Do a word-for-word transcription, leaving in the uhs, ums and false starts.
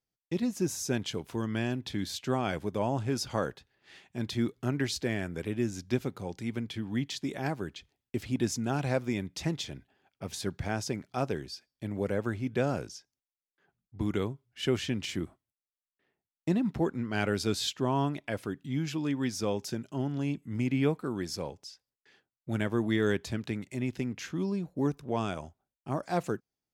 It is essential for a man to strive with all his heart and to understand that it is difficult even to reach the average if he does not have the intention of surpassing others in whatever he does. Budo Shoshinshu. In important matters, a strong effort usually results in only mediocre results. Whenever we are attempting anything truly worthwhile, our effort